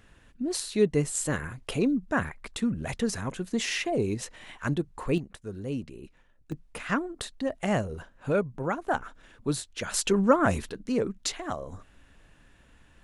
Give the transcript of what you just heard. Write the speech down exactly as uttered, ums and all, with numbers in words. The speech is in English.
Monsieur Dessein came back to let us out of the chaise, and acquaint the lady the Count de L, her brother, was just arrived at the hotel.